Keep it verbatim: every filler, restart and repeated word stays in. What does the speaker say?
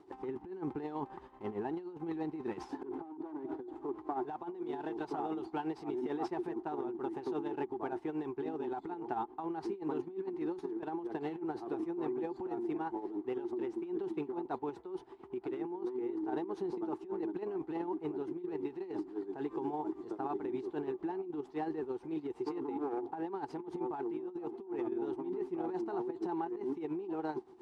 el pleno empleo en el año dos mil veintitrés. La pandemia ha retrasado los planes iniciales y ha afectado al proceso de recuperación de empleo de la planta. Aún así, en dos mil veintidós esperamos tener una situación de empleo por encima de los trescientos cincuenta puestos y creemos que estaremos en situación de pleno empleo en dos mil veintitrés, tal y como estaba previsto en el Plan Industrial de dos mil diecisiete. Además, hemos impartido de octubre de dos mil diecinueve hasta la fecha más de cien mil horas